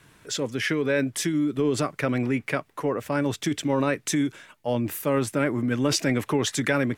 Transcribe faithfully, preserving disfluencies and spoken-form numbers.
of the show then to those upcoming League Cup quarter-finals, two tomorrow night, two on Thursday night. We've been listening, of course, to Gary McKenzie